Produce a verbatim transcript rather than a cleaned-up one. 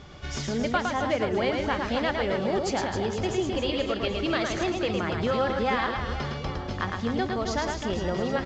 Son de pasar vergüenza ajena, pero mucha. Y este es increíble porque encima es gente mayor ya, haciendo cosas que no me imagino.